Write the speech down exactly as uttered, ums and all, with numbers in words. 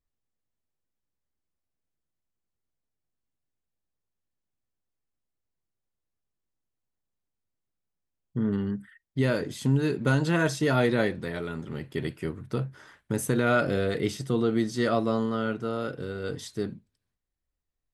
Hmm. Ya şimdi bence her şeyi ayrı ayrı değerlendirmek gerekiyor burada. Mesela e, eşit olabileceği alanlarda e, işte